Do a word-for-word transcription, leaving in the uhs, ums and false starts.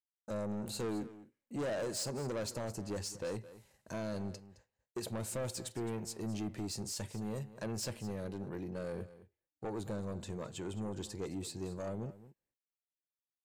Um, so yeah, it's something that I started yesterday, and it's my first experience in G P since second year. And in second year, I didn't really know what was going on too much. It was more just to get used to the environment.